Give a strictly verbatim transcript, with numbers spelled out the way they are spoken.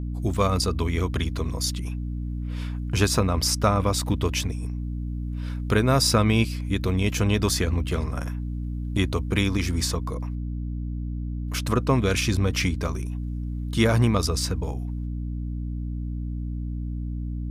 uvádza do jeho prítomnosti. Že sa nám stáva skutočným. Pre nás samých je to niečo nedosiahnuteľné. Je to príliš vysoko. V štvrtom verši sme čítali: Tiahni ma za sebou.